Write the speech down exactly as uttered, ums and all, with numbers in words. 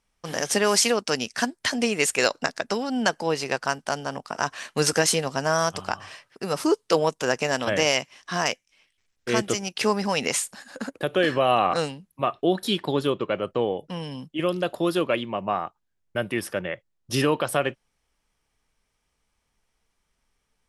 なんだよそれを素人に簡単でいいですけど、なんかどんな工事が簡単なのかな、難しいのかなとか、あ今、ふっと思っただけなあ、はい。ので、はい。完全えっと、に興味本位です。例えば、うん、まあ、大きい工場とかだと、うん、いろんな工場が今、まあ、なんていうんですかね、自動化され